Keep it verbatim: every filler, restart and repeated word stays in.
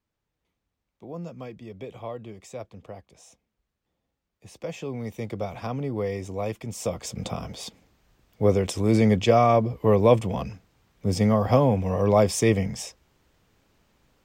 but one that might be a bit hard to accept and practice, especially when we think about how many ways life can suck sometimes, whether it's losing a job or a loved one, losing our home or our life savings.